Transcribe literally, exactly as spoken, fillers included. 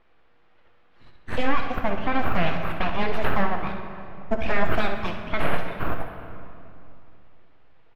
Era is on paraphrase by Andrew Solomon, who passed on by Pessimist.